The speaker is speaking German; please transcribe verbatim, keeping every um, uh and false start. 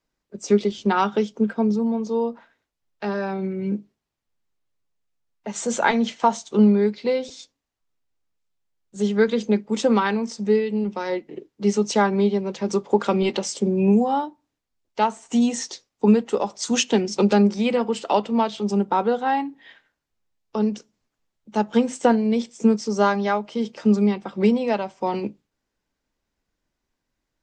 bezüglich Nachrichtenkonsum und so. Ähm, es ist eigentlich fast unmöglich, sich wirklich eine gute Meinung zu bilden, weil die sozialen Medien sind halt so programmiert, dass du nur das siehst, womit du auch zustimmst. Und dann jeder rutscht automatisch in so eine Bubble rein. Und da bringt es dann nichts, nur zu sagen, ja, okay, ich konsumiere einfach weniger davon.